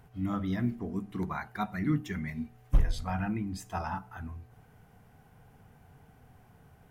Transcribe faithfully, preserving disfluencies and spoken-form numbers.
No havien pogut trobar cap allotjament i es varen instal·lar en un.